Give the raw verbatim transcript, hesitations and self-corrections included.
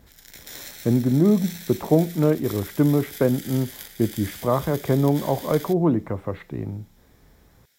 Wenn genügend Betrunkene ihre Stimme spenden, wird die Spracherkennung auch Alkoholiker verstehen.